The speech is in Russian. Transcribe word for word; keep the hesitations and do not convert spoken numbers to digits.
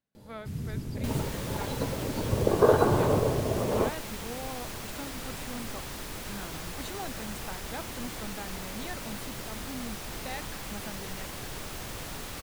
В какой-то принципе называет его, что он не хочет его инток. Да. Почему он это не ставит, да? Потому что он, да, миллионер, он типа там умный тех, на самом деле нет.